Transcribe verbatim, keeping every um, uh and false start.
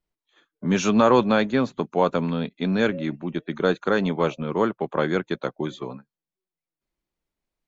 Международное агентство по атомной энергии будет играть крайне важную роль по проверке такой зоны.